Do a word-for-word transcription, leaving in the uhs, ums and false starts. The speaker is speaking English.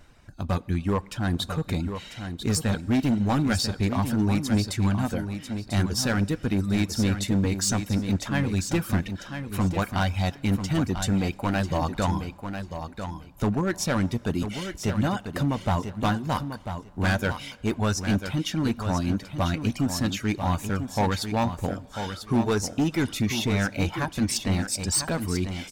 about New York Times about cooking York Times is cooking. that reading one is recipe reading often one leads recipe me to another, me to and the serendipity and leads the serendipity me to make something entirely different entirely from what I had intended to make when I logged on. The word serendipity did not come about by luck. Rather, it was intentionally coined by eighteenth century author Horace Walpole, who was eager to share a happenstance discovery